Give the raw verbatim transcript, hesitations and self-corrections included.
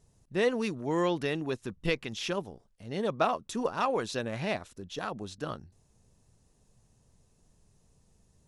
Then we whirled in with the pick and shovel, and in about two hours and a half the job was done.